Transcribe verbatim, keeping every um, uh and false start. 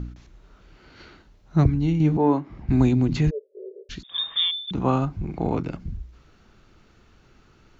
А мне его, моему деду, два года.